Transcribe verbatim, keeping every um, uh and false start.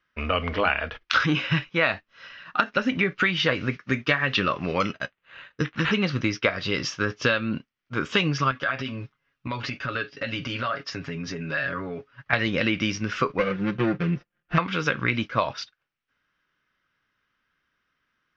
and I'm glad. yeah, yeah. I, I think you appreciate the the Gadge a lot more. And the, the thing is with these gadgets that um that things like adding multicoloured L E D lights and things in there, or adding L E Ds in the footwell and the door bins, how much does that really cost?